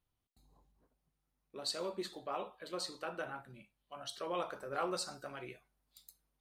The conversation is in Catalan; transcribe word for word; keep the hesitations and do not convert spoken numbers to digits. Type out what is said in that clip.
La seu episcopal és la ciutat d'Anagni, on es troba la catedral de Santa Maria.